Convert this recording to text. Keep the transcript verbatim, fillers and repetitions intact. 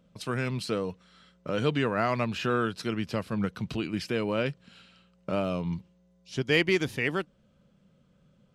for him, so uh, he'll be around. I'm sure it's going to be tough for him to completely stay away. Um, Should they be the favorite?